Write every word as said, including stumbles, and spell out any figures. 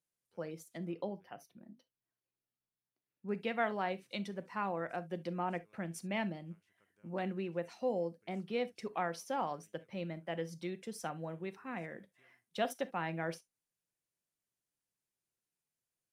place in the Old Testament. We give our life into the power of the demonic prince Mammon when we withhold and give to ourselves the payment that is due to someone we've hired, justifying our